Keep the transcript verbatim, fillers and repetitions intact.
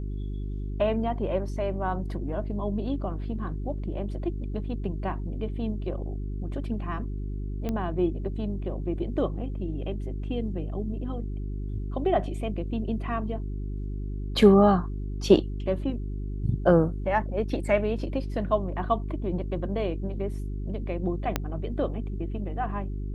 Em nhá thì em xem um, chủ yếu là phim Âu Mỹ, còn phim Hàn Quốc thì em sẽ thích những cái phim tình cảm, những cái phim kiểu một chút trinh thám. Nhưng mà về những cái phim kiểu về viễn tưởng ấy thì em sẽ thiên về Âu Mỹ hơn. Không biết là chị xem cái phim In Time chưa? Chưa chị. Cái phim Ừ thế à, thế chị xem đi, chị thích xuyên không? À không, thích về những cái vấn đề, những cái những cái bối cảnh mà nó viễn tưởng ấy thì cái phim đấy rất là hay.